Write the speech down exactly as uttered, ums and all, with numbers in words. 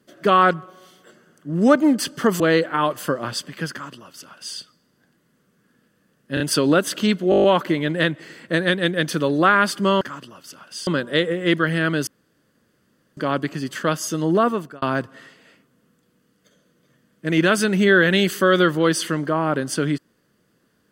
God wouldn't provide a way out for us because God loves us. And so let's keep walking. And and and and, and to the last moment, God loves us. A- Abraham is God because he trusts in the love of God. And he doesn't hear any further voice from God. And so he